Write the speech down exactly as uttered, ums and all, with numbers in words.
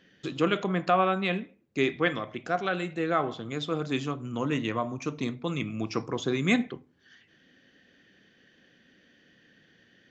Yo le comentaba a Daniel que, bueno, aplicar la ley de Gauss en esos ejercicios no le lleva mucho tiempo ni mucho procedimiento.